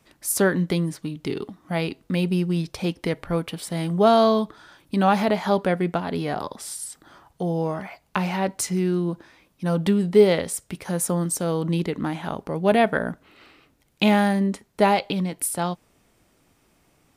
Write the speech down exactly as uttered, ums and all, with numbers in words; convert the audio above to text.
certain things we do, right? Maybe we take the approach of saying, well, you know, I had to help everybody else, or I had to, you know, do this because so-and-so needed my help or whatever. And that in itself